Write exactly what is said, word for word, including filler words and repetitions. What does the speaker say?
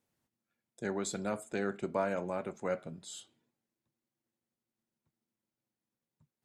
There was enough there to buy a lot of weapons.